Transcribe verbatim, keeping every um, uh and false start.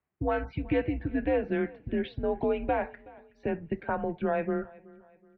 "Once you get into the desert, there's no going back," said the camel driver.